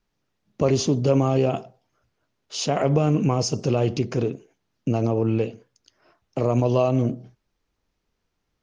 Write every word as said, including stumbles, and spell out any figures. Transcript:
പരിശുദ്ധമായ ഷഅബാൻ മാസത്തിലായിട്ടിക്കറ് നങ്ങവുള്ളെ റമദാനും